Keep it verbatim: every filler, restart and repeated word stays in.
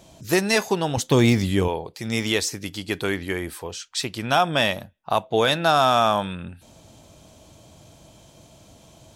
Δεν έχουν όμως το ίδιο, την ίδια αισθητική και το ίδιο ύφος. Ξεκινάμε από ένα